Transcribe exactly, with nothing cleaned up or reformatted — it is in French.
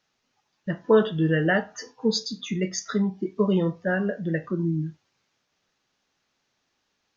La pointe de la Latte constitue l'extrémité orientale de la commune.